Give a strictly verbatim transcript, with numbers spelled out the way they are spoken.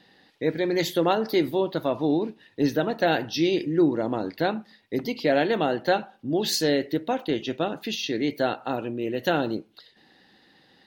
Il-Prim Ministru Malti vvota favur iżda meta ġie lura Malta iddikjara li Malta mhux se tipparteċipa fix-xiri ta' armi letali.